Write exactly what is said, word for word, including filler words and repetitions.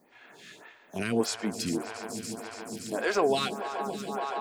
and I will speak to you. Now, there's a lot.